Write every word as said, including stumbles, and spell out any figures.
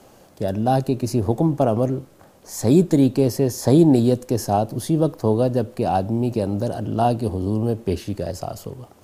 कि अल्लाह के किसी हुक्म पर अमल सही तरीके से सही नीयत के साथ उसी वक्त होगा जब कि आदमी के अंदर अल्लाह के हुजूर में पेशी का एहसास होगा।